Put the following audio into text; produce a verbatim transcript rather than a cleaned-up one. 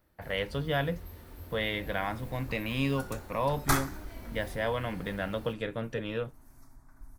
las redes sociales, pues graban su contenido pues propio, ya sea, bueno, brindando cualquier contenido